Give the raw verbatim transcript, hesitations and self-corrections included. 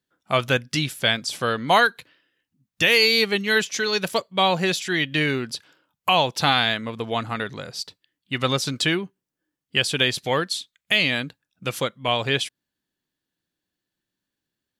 of the defense for Mark, Dave, and yours truly, the Football History Dudes, all time of the one hundred list. You've been listening to Yesterday Sports and the Football History.